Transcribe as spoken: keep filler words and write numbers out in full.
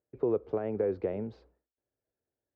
people are playing those games,